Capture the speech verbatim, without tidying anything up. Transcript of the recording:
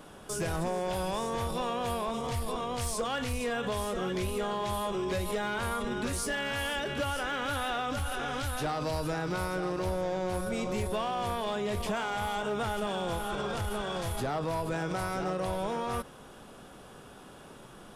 سهام سالی یه بار میام بگم دوست دارم، جواب من رو میدی با یه کربلا، جواب من رو